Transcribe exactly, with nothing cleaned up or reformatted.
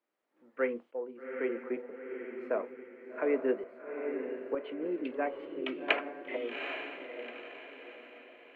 bring police pretty quickly. So, how you do this? What you need is actually a